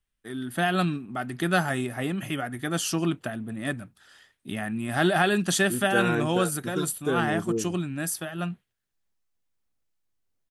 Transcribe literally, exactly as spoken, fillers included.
فعلا بعد كده هي... هيمحي بعد كده الشغل بتاع البني ادم. يعني هل هل انت شايف انت فعلا ان هو انت الذكاء فتحت الاصطناعي هياخد موضوع. شغل الناس فعلا؟